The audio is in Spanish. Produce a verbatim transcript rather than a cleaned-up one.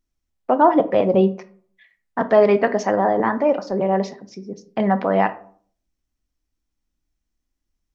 Pongámosle Pedrito. A Pedrito que salga adelante y resolviera los ejercicios. Él no podía.